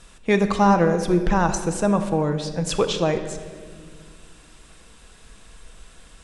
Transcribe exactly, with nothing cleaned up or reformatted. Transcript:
Hear the clatter as we pass the semaphores and switch lights.